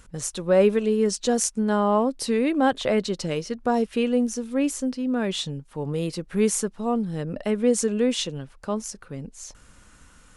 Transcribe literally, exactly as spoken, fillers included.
Mister Waverley is just now too much agitated by feelings of recent emotion for me to press upon him a resolution of consequence.